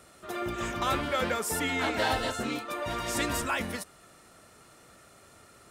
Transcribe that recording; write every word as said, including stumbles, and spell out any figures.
Under the sea, under the sea, since life is